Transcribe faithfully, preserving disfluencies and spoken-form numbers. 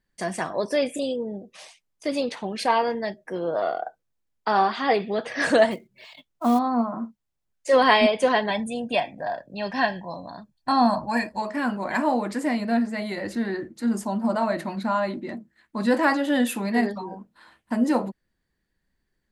想想，我最近最近重刷的那个呃《哈利波特》，哦，就还就还蛮经典的，你有看过吗？嗯，我也我看过，然后我之前一段时间也是就是从头到尾重刷了一遍，我觉得它就是属于那种很久不